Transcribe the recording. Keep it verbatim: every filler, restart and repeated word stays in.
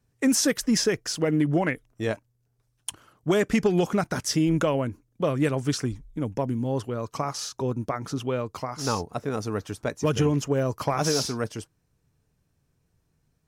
in sixty-six when they won it, yeah, were people looking at that team going, well, yeah, obviously, you know, Bobby Moore's world class, Gordon Banks is world class. No, I think that's a retrospective. Roger thing. Hunt's world class. I think that's a retrospective.